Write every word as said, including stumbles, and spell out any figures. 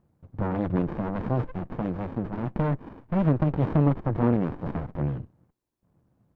bereavement services that plays issues after. Ivan, thank you so much for joining us this afternoon.